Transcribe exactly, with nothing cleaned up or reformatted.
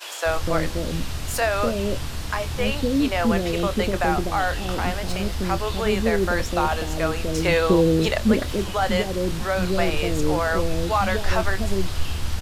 So important. So I think, you know, when people think about art and climate change, probably their first thought is going to, you know, like flooded roadways or water-covered